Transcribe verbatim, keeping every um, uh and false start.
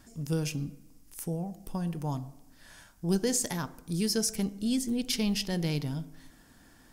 version four point one. With this app, users can easily change their data